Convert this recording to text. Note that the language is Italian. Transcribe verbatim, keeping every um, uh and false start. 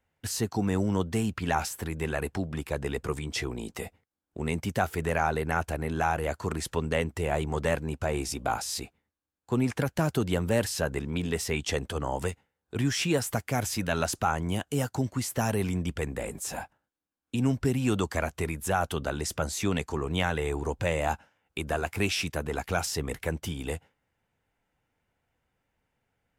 come uno dei pilastri della Repubblica delle Province Unite, un'entità federale nata nell'area corrispondente ai moderni Paesi Bassi. Con il Trattato di Anversa del milleseicentonove riuscì a staccarsi dalla Spagna e a conquistare l'indipendenza. In un periodo caratterizzato dall'espansione coloniale europea e dalla crescita della classe mercantile,